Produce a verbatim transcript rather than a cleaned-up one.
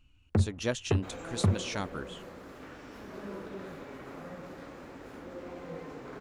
Suggestion to Christmas shoppers.